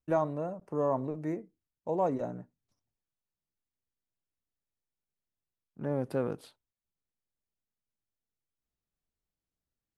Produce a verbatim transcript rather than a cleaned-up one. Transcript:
planlı, programlı bir olay yani. Evet, evet.